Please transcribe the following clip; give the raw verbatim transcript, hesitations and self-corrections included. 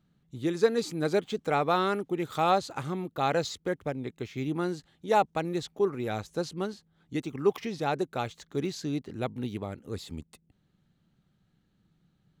ییٚلہِ زن أسۍ نظر چھِ تراوان کُنہِ خاص اہم کارس پٮ۪ٹھ پننہِ کٔشیٖر منٛز یا پننِس کُل رِیاستس منٛز ییٚتِکۍ لُکھ چھِ زیادٕ کاشتکٲری سۭتۍ لبنہٕ یِوان ٲسۍ مٕتۍ۔